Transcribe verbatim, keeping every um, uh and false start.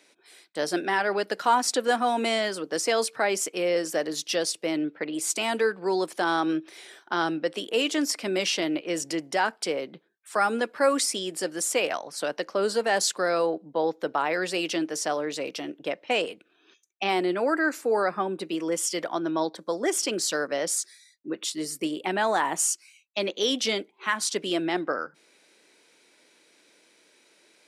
Doesn't matter what the cost of the home is, what the sales price is. That has just been pretty standard rule of thumb. Um, but the agent's commission is deducted from the proceeds of the sale. So at the close of escrow, both the buyer's agent, the seller's agent get paid. And in order for a home to be listed on the multiple listing service, which is the M L S, an agent has to be a member.